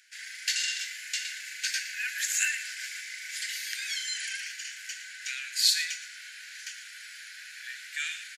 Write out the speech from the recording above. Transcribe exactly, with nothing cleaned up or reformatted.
Everything. About to see. There you go.